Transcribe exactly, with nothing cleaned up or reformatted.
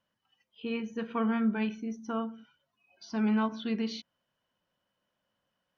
He is the former bassist of seminal Swedish